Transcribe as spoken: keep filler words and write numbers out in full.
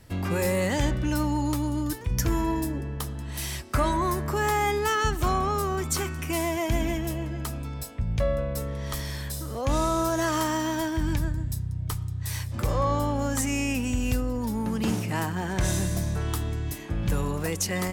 Quel Bluetooth con quella voce che vola così unica, dove c'è